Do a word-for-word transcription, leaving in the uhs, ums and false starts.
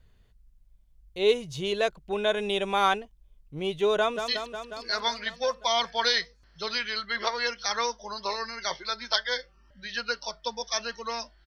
एहि झीलक पुनर्निर्माण मिजोरम এবং রিপোর্ট পাওয়ার পরে যদি রেল বিভাগের কারো কোনো ধরনের গাফিলতি থাকে, নিজেদের কর্তব্য কাজে কোনো